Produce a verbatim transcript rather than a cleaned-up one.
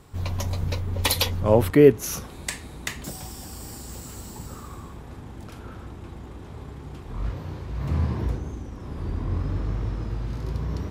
Auf geht's.